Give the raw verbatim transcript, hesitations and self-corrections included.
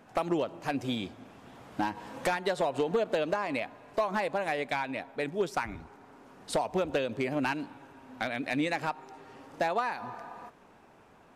ตำรวจทันทีนะการจะสอบสวนเพิ่มเติมได้เนี่ยต้องให้พนักงานอัยการเนี่ยเป็นผู้สั่งสอบเพิ่มเติมเพียงเท่านั้นอันนี้นะครับแต่ว่า